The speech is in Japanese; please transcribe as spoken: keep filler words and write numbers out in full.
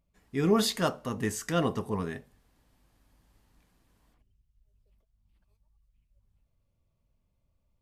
よろしかったですかのところで。